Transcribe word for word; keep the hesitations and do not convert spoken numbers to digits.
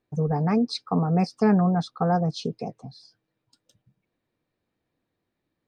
durant anys com a mestra en una escola de xiquetes.